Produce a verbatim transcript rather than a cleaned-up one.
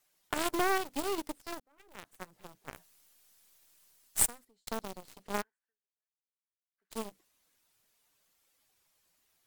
I had no idea you could still buy maps on paper. Sophie shuddered as she glanced through the gate.